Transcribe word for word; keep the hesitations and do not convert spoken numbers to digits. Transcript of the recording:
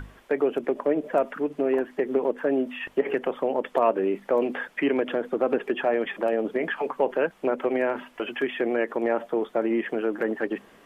tego, że do końca trudno jest jakby ocenić, jakie to są odpady i stąd firmy często zabezpieczają się, dając większą kwotę, natomiast rzeczywiście my jako miasto ustaliliśmy, że w granicach gdzieś